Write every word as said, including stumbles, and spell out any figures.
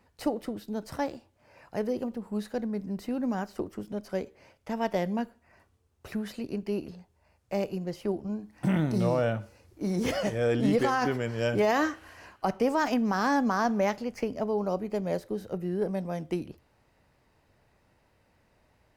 to tusind og tre, og jeg ved ikke, om du husker det, men den tyvende marts to tusind og tre, der var Danmark pludselig en del af invasionen i, Nå ja. i jeg lige Irak. Det, men ja. ja. Og det var en meget, meget mærkelig ting at vågne op i Damaskus og vide, at man var en del.